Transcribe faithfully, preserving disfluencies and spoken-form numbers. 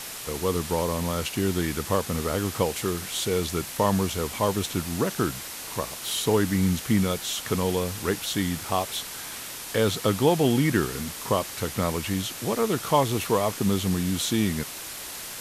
The weather brought on last year, the Department of Agriculture says that farmers have harvested record crops, soybeans, peanuts, canola, rapeseed, hops. As a global leader in crop technologies, what other causes for optimism are you seeing?